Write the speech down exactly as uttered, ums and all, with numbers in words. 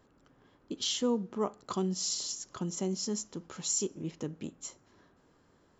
it showed broad cons- consensus to proceed with the bid